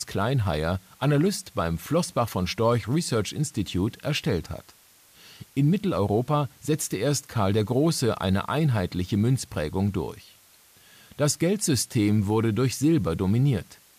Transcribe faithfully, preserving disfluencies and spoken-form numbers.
Kleinheier, Analyst beim Flossbach von Storch Research Institute, erstellt hat. In Mitteleuropa setzte erst Karl der Große eine einheitliche Münzprägung durch. Das Geldsystem wurde durch Silber dominiert